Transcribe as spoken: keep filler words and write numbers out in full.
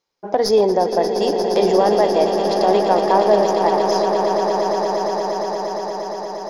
El president del partit és Joan Batet, històric alcalde d'Estaràs.